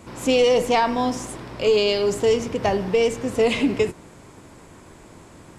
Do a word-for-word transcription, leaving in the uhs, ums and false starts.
Sí deseamos, eh, usted dice que tal vez que se... Que